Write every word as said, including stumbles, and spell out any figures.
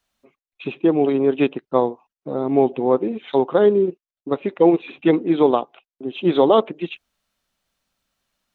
sistemul energetic al Moldovei și al Ucrainei va fi ca un sistem izolat. Deci izolat, deci